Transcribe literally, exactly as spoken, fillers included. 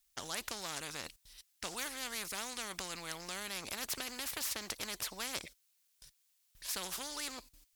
I like a lot of it. But we're very vulnerable and we're learning, and it's magnificent in its way. So holy